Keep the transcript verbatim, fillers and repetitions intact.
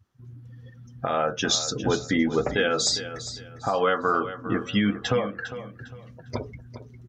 uh, just would be with this. However, if you took